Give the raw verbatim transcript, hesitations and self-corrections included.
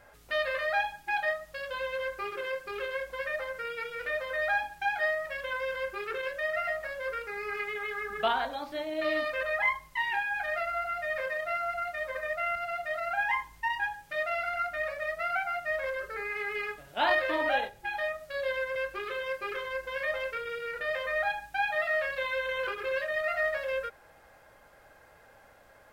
Balancer. Rassembler.